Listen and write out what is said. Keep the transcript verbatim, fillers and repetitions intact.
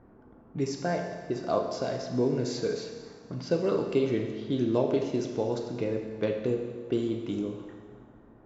Despite his outsized bonuses, on several occasions he lobbied his boss to get a better pay deal.